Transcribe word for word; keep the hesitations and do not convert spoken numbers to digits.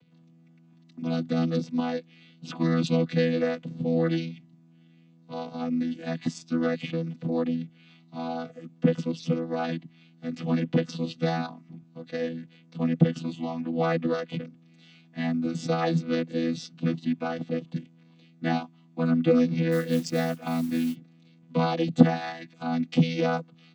What I've done is my square is located at forty uh, on the X direction, forty uh, pixels to the right, and twenty pixels down, okay? twenty pixels along the Y direction. And the size of it is fifty by fifty. Now, what I'm doing here is that on the body tag on key up,